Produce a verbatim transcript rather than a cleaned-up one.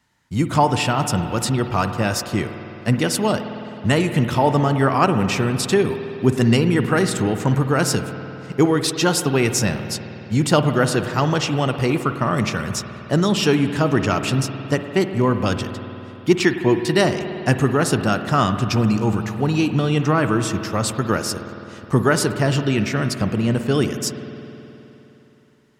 You call the shots on what's in your podcast queue. And guess what? Now you can call them on your auto insurance too with the Name Your Price tool from Progressive. It works just the way it sounds. You tell Progressive how much you want to pay for car insurance, and they'll show you coverage options that fit your budget. Get your quote today at Progressive dot com to join the over twenty-eight million drivers who trust Progressive. Progressive Casualty Insurance Company and Affiliates.